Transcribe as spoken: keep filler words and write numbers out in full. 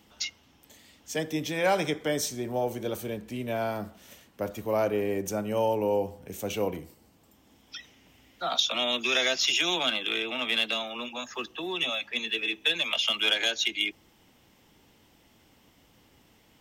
Senti, in generale che pensi dei nuovi della Fiorentina, in particolare Zaniolo e Fagioli? No, sono due ragazzi giovani, due, uno viene da un lungo infortunio e quindi deve riprendere, ma sono due ragazzi di